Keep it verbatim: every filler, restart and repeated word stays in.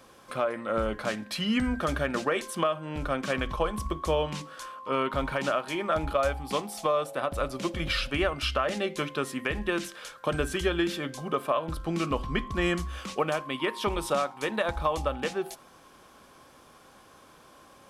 kein, äh, kein Team, kann keine Raids machen, kann keine Coins bekommen, äh, kann keine Arenen angreifen, sonst was. Der hat es also wirklich schwer und steinig. Durch das Event jetzt konnte er sicherlich äh, gute Erfahrungspunkte noch mitnehmen. Und er hat mir jetzt schon gesagt, wenn der Account dann Level